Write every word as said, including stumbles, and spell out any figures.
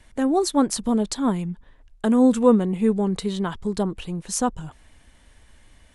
There was once upon a time an old woman who wanted an apple dumpling for supper.